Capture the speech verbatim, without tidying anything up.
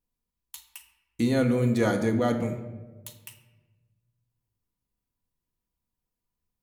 Iyán lóúnjẹ àjẹgbádùn.